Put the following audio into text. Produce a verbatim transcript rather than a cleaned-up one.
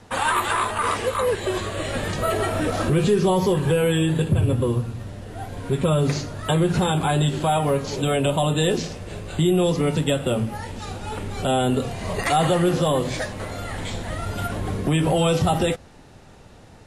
Richie is also very dependable, because every time I need fireworks during the holidays, he knows where to get them. And as a result, we've always had to